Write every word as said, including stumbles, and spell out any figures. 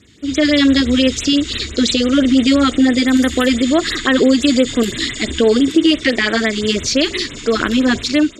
জায়গায় আমরা ঘুরেছি, তো সেগুলোর ভিডিও আপনাদের আমরা পরে দেব। আর ওই যে দেখুন একটা ওই দিকে একটা দাদা দাঁড়িয়েছে, তো আমি ভাবছিলাম